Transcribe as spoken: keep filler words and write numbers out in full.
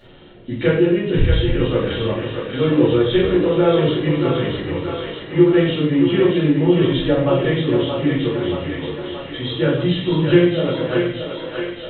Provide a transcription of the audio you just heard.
Il cambiamento è così che lo so, noioso, è sempre tornato allo spirito critico. Io penso che in giro per il mondo si stia abbattendo lo spirito critico, si stia distruggendo la capacità.